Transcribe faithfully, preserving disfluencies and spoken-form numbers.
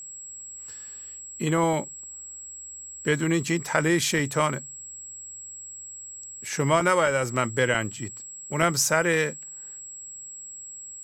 اینو بدونید که این تله شیطانه. شما نباید از من برنجید. اونم سر